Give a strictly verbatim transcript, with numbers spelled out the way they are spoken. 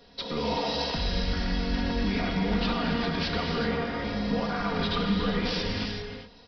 Explore. We have more time for discovery, more hours to embrace.